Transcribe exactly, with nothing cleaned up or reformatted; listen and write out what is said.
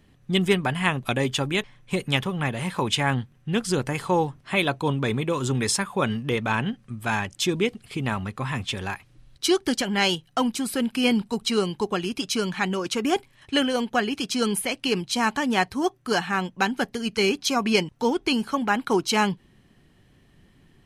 Nhân viên bán hàng ở đây cho biết hiện nhà thuốc này đã hết khẩu trang, nước rửa tay khô hay là cồn bảy mươi độ dùng để sát khuẩn để bán và chưa biết khi nào mới có hàng trở lại. Trước thực trạng này, ông Chu Xuân Kiên, Cục trưởng Cục Quản lý Thị trường Hà Nội cho biết, lực lượng quản lý thị trường sẽ kiểm tra các nhà thuốc, cửa hàng bán vật tư y tế treo biển cố tình không bán khẩu trang.